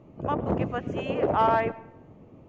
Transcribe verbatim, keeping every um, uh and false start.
म पुगेपछि